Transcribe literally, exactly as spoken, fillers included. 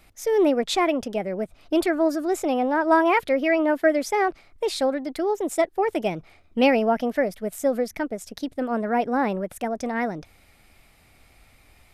Soon they were chatting together, with intervals of listening, and not long after, hearing no further sound, they shouldered the tools and set forth again, Mary walking first with Silver's compass to keep them on the right line with Skeleton Island.